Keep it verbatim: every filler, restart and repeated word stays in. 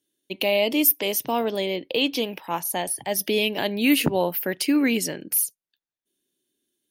Gaede's baseball-related aging process as being unusual for two reasons.